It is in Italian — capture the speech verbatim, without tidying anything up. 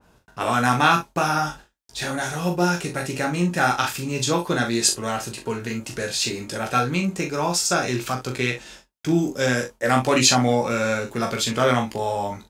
aveva una mappa, c'è una roba che praticamente a, a fine gioco ne avevi esplorato tipo il venti per cento, era talmente grossa, e il fatto che tu, eh, era un po' diciamo, eh, quella percentuale era un po'